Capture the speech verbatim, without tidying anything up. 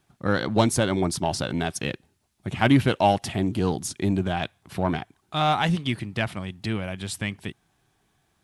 or one set and one small set, and that's it. Like, how do you fit all ten guilds into that format? Uh, I think you can definitely do it. I just think that